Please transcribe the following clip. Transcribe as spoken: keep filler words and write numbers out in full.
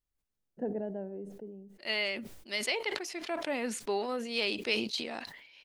Muito agradável a experiência. É, mas aí depois fui pra Praias Boas e aí perdi a